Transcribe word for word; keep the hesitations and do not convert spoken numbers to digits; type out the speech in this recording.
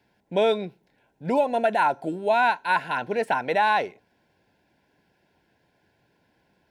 มึงด้วงมันมาด่ากูว่าอาหารผู้โดยสารไม่ได้